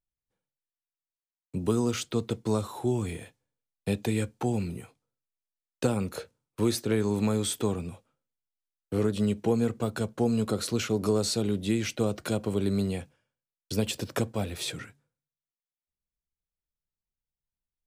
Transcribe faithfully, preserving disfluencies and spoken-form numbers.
Было что-то плохое, это я помню. Танк выстрелил в мою сторону. Вроде не помер, пока помню, как слышал голоса людей, что откапывали меня. Значит, откопали все же.